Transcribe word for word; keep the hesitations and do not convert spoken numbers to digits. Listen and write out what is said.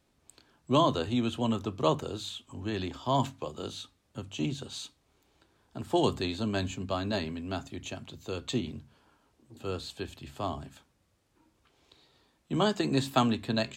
Rather, he was one of the brothers, or really half-brothers, of Jesus. And four of these are mentioned by name in Matthew chapter thirteen, verse fifty-five. You might think this family connection